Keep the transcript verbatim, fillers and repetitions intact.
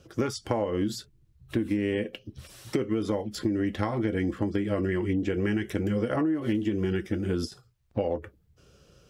this pose to get good results in retargeting from the Unreal Engine mannequin. Now, the Unreal Engine mannequin is odd.